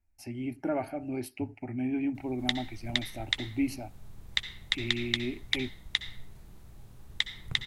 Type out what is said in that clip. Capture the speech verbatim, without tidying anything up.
seguir trabajando esto por medio de un programa que se llama Startup Visa. Eh, el